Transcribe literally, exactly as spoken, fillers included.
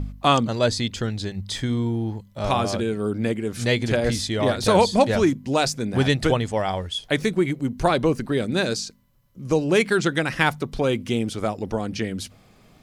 Um, Unless he turns in two uh, positive or negative negative tests. P C R. Yeah, tests. So ho- hopefully yeah. less than that. Within but twenty-four hours. I think we we probably both agree on this. The Lakers are going to have to play games without LeBron James